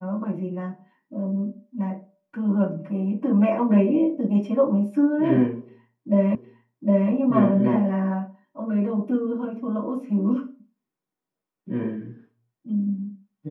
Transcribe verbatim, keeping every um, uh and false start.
Đó, bởi vì là, ừm, là thừa hưởng cái từ mẹ ông đấy, từ cái chế độ ngày xưa ấy. Ừm. Đấy, đấy, nhưng mà Ừm, vấn đề ừm. là ông đấy đầu tư hơi thua lỗ xíu. Ừm. Ừm.